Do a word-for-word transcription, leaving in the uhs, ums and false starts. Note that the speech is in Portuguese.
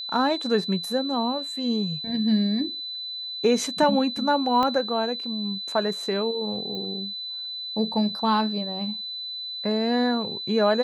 Ai, de dois mil e dezenove. Uhum. Esse tá muito na moda agora que faleceu. o- O conclave, né? É, e olha.